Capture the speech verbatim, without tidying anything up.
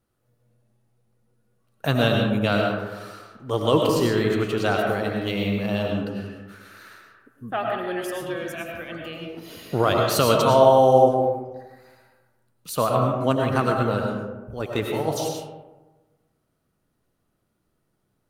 And then we got the Loki series, which is after Endgame, and Falcon and Winter Soldier is after Endgame. Right. So it's all. So I'm wondering how they're gonna like they've all.